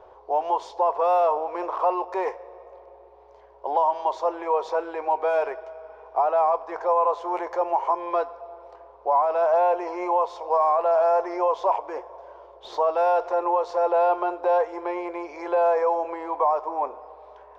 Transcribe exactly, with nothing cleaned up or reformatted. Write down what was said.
ومصطفاه من خلقه. اللهم صل وسلم وبارك على عبدك ورسولك محمد وعلى آله وعلى آله وصحبه صلاة وسلاما دائمين إلى يوم يبعثون.